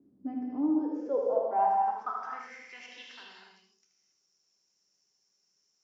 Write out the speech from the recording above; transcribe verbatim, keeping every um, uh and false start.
Like all good soap operas, a plot twist just keep coming.